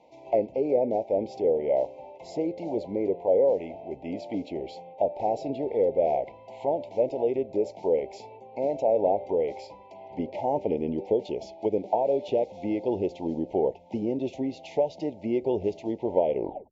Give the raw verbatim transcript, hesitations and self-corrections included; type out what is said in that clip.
and A M F M stereo. Safety was made a priority with these features: a passenger airbag, front ventilated disc brakes, anti-lock brakes. Be confident in your purchase with an AutoCheck Vehicle History Report, the industry's trusted vehicle history provider.